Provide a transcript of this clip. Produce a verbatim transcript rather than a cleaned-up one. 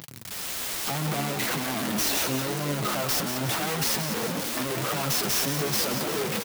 Unbound commands from the one across an entire symbol and across a single subword.